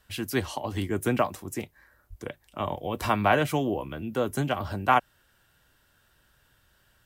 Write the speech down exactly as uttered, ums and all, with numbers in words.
是最好的一个增长途径。对，呃，我坦白的说，我们的增长很大